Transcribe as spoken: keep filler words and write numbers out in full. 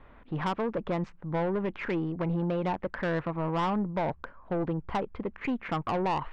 He huddled against the bole of a tree when he made out the curve of a round bulk holding tight to the tree trunk aloft